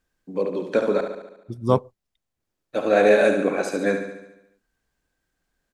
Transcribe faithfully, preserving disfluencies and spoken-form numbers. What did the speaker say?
برضه بتاخد ع- بالظبط. بتاخد عليها اجر وحسنات.